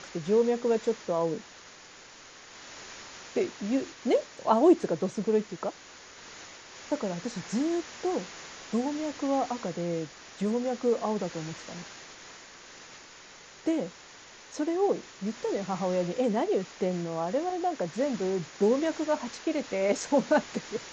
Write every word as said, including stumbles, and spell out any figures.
静脈はちょっと青いっていうね、青いつうかどす黒いっていうか、だから私ずっと動脈は赤で静脈青だと思ってたの。でそれを言ったのよ、母親に。え何言ってんの、あれはなんか全部動脈がはち切れてそうなってる